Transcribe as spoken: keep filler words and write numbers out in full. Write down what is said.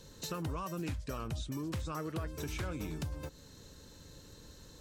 Some rather neat dance moves I would like to show you.